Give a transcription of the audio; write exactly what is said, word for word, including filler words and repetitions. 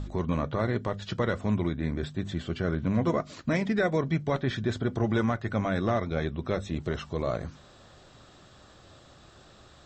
Coordonatoare, participarea Fondului de Investiții Sociale din Moldova, înainte de a vorbi poate și despre problematica mai largă a educației preșcolare.